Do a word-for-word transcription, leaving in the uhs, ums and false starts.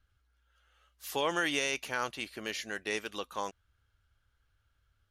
Former Yei County Commissioner David Lecconte